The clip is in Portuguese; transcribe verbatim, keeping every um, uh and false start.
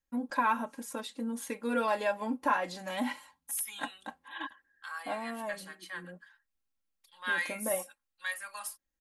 Um carro, a pessoa acho que não segurou ali à vontade, né? Sim. Ai, eu ia ficar Ai, chateada. menina, eu Mas, também. mas eu gosto.